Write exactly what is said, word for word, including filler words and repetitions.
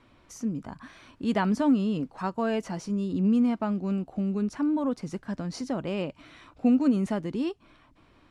했습니다. 이 남성이 과거에 자신이 인민해방군 공군 참모로 재직하던 시절에 공군 인사들이